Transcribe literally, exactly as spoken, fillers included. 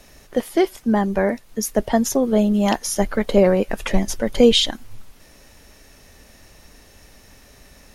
The fifth member is the Pennsylvania Secretary of Transportation.